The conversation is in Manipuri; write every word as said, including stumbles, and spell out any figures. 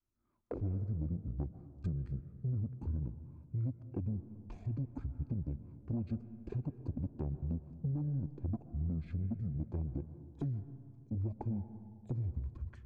ಖಾನಗಿ ಮರು ಎಂಬ ನಿಮಗೆ ಮೆಹುತ್ ಖರನ ಯುತ್ ಅದು ಥಾದೋꯛꯈ꯭ꯔ ꯃꯇꯨꯡꯗ ꯄ꯭ꯔꯣꯖꯦꯛ ꯊꯥꯒꯠꯀꯗꯕ ꯇꯥꯡ ꯑꯗꯨ ꯅꯪꯅ ꯊꯕꯛ ꯂꯣꯏꯁꯤꯟꯕꯒꯤ ꯃꯇꯥꯡꯗ ꯑꯩ ꯋꯥꯈꯜ ꯑꯋꯥꯕꯅ ꯊꯟꯈꯤ꯫